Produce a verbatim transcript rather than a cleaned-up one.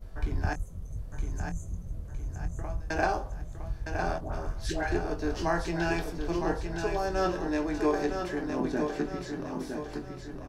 I, I, I draw that out. That out. Well, sort it with the marking knife and put a marking line on it, and then we go ahead and trim those extra pieces.